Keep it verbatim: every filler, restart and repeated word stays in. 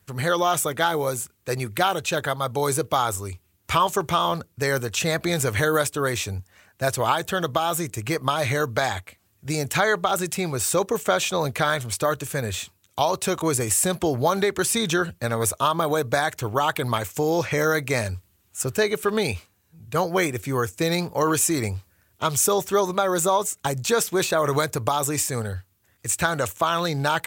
from hair loss like I was, then you gotta check out my boys at Bosley. Pound for pound, they are the champions of hair restoration. That's why I turned to Bosley to get my hair back. The entire Bosley team was so professional and kind from start to finish. All it took was a simple one-day procedure, and I was on my way back to rocking my full hair again. So take it from me. Don't wait if you are thinning or receding. I'm so thrilled with my results, I just wish I would have went to Bosley sooner. It's time to finally knock